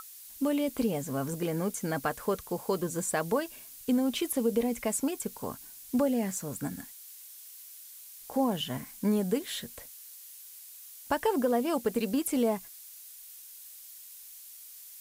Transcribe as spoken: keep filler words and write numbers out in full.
более трезво взглянуть на подход к уходу за собой и научиться выбирать косметику более осознанно. Кожа не дышит. Пока в голове у потребителя